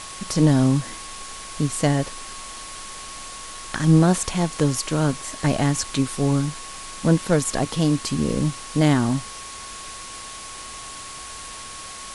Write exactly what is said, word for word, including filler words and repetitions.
to know, he said. I must have those drugs I asked you for when first I came to you, now.